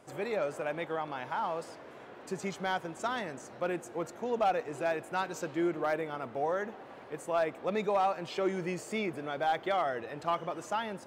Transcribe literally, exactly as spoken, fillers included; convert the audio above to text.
videos that I make around my house to teach math and science, but it's what's cool about it is that it's not just a dude writing on a board. It's like, let me go out and show you these seeds in my backyard and talk about the science